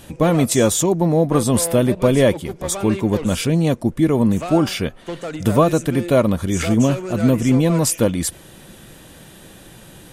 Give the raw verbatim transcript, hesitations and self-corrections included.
В памяти особым образом стали поляки, поскольку в отношении оккупированной Польши два тоталитарных режима одновременно стали использовать